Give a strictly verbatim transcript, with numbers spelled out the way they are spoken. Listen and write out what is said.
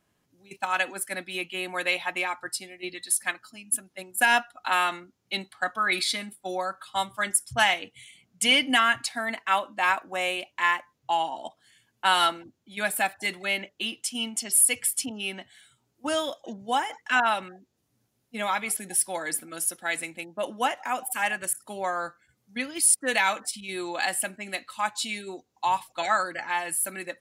we thought it was going to be a game where they had the opportunity to just kind of clean some things up um, in preparation for conference play. Did not turn out that way at all. Um, U S F did win eighteen to sixteen. Will, what, um, you know, obviously the score is the most surprising thing, but what outside of the score really stood out to you as something that caught you off guard as somebody that